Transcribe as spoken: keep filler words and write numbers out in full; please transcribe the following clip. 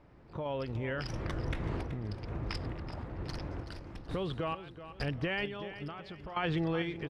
calling here. Hmm. Bill's gone. And Daniel, not surprisingly,